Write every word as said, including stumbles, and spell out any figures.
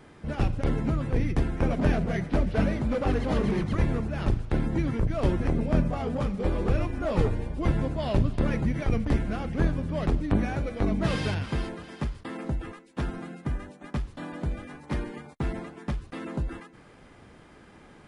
Now, second middle, so he got a pass back jump shot. Ain't nobody going to be bringing them down. Continue to go. Then one by one, gonna let them know. Work the ball. Looks like you got them beat. Now, clear the court. These guys are gonna melt down.